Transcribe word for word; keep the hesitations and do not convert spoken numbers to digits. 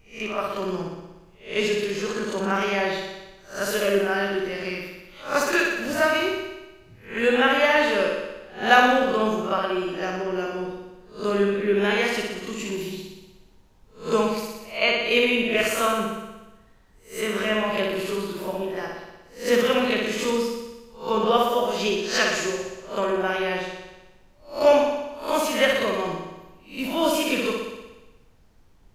Et par ton nom. Et je te jure que ton mariage, ça serait le mariage de tes rêves. Parce que, vous savez, le mariage, l'amour dont vous parlez, l'amour, l'amour, donc le, le mariage c'est pour toute une vie. Donc, aimer une personne, c'est vraiment quelque chose de formidable. C'est vraiment quelque chose qu'on doit forger chaque jour dans le mariage. On considère ton homme. Il faut aussi qu'il te